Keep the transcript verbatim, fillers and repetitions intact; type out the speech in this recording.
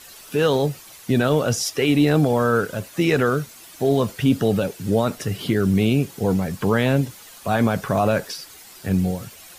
fill, you know, a stadium or a theater full of people that want to hear me or my brand, buy my products, and more.